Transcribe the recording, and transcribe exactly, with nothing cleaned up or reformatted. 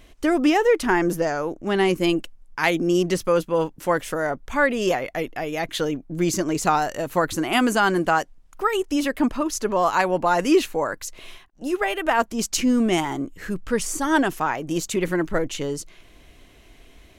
There will be other times, though, when I think I need disposable forks for a party. I, I, I actually recently saw uh, forks on Amazon and thought, great, these are compostable. I will buy these forks. You write about these two men who personified these two different approaches.